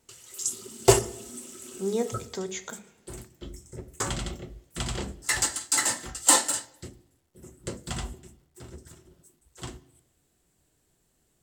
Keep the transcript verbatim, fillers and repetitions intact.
Нет и точка.